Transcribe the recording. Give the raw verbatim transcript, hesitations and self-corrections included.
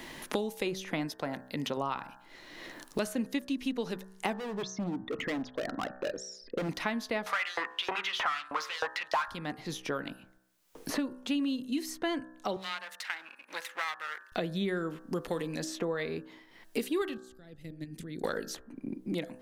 full face transplant in July. Less than fifty people have ever received a transplant like this, and Time staff writer Jamie Ducharme was there to document his journey. So, Jamie, you've spent a lot of time with Robert, a year reporting this story. If you were to describe him in three words, you know,